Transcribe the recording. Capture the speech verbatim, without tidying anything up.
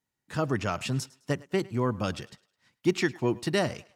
coverage options that fit your budget. Get your quote today